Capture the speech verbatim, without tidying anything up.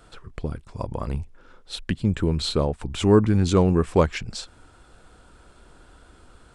replied Klavani, speaking to himself, absorbed in his own reflections.